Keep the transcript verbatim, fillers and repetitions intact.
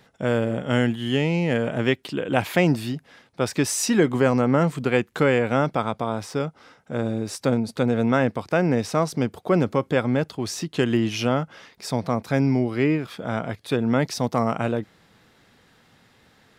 euh, un lien euh, avec le, la fin de vie. Parce que si le gouvernement voudrait être cohérent par rapport à ça, euh, c'est, un, c'est un événement important de naissance, mais pourquoi ne pas permettre aussi que les gens qui sont en train de mourir à, actuellement, qui sont en, à la